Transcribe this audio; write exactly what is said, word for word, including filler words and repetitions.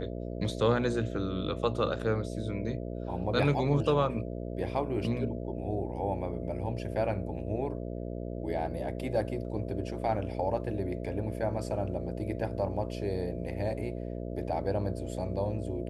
مستواها نزل في الفترة الأخيرة من السيزون دي، هم لأن بيحاولوا الجمهور طبعا. يشتروا بيحاولوا يشتروا مم. الجمهور، هو ما ما لهمش فعلا جمهور. ويعني اكيد اكيد كنت بتشوف عن الحوارات اللي بيتكلموا فيها، مثلا لما تيجي تحضر ماتش النهائي بتاع بيراميدز وسان داونز